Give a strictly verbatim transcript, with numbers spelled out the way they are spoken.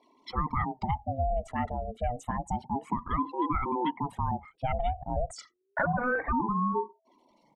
zweitausenddreizehn, zweitausendvierundzwanzig und vergleichen wir eine Mikrofon. Janet und...